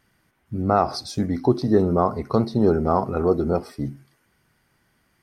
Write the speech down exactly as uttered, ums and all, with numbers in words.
Mars subit quotidiennement et continuellement la loi de Murphy.